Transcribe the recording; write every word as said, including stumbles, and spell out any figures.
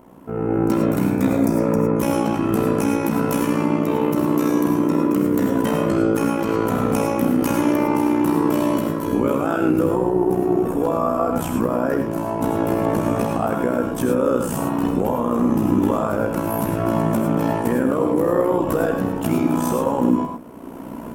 Well, I know what's right. I got just one life in a world that keeps on